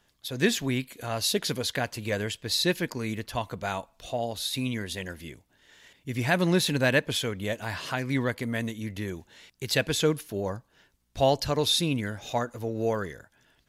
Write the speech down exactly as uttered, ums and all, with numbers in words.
So this week, uh, six of us got together specifically to talk about Paul Senior's interview. If you haven't listened to that episode yet, I highly recommend that you do. It's episode four, Paul Tuttle Senior, Heart of a Warrior.